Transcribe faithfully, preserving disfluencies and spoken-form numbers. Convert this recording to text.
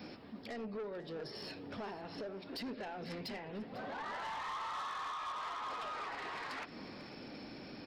and gorgeous class of two thousand ten.